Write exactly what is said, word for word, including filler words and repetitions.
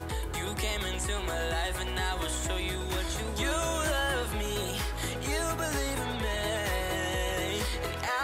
You came into my life and I will show you what you want. You love me, you believe in me.